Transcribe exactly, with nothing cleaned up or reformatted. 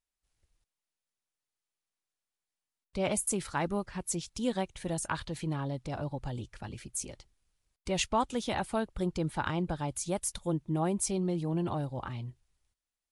Der S C Freiburg hat sich direkt für das Achtelfinale der Europa League qualifiziert. Der sportliche Erfolg bringt dem Verein bereits jetzt rund neunzehn Millionen Euro ein.